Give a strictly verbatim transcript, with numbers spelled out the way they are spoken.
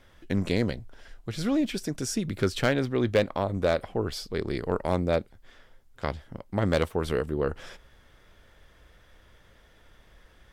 in gaming, which is really interesting to see because China's really been on that horse lately, or on that, God, my metaphors are everywhere.